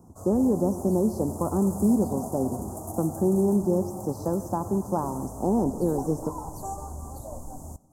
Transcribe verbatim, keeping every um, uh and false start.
They're your destination for unbeatable savings, from premium gifts to show-stopping flowers and irresistible...